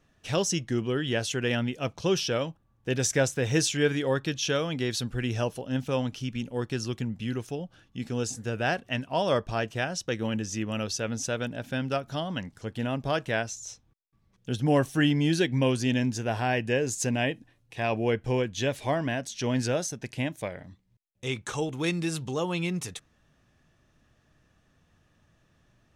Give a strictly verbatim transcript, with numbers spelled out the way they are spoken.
Kelsey Gubler yesterday on the Up Close show. They discussed the history of the orchid show and gave some pretty helpful info on keeping orchids looking beautiful. You can listen to that and all our podcasts by going to z ten seventy-seven f m dot com and clicking on podcasts. There's more free music moseying into the high des tonight. Cowboy poet Jeff Harmatz joins us at the campfire. A cold wind is blowing into... T-